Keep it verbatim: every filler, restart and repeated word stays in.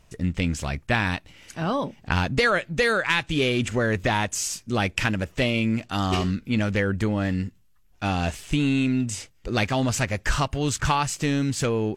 and things like that. Oh, uh, they're they're at the age where that's like kind of a thing. Um, you know, they're doing uh, themed, like almost like a couple's costume. So